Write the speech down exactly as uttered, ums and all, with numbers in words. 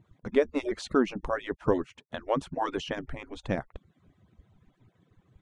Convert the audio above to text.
Again the excursion party approached, and once more the champagne was tapped.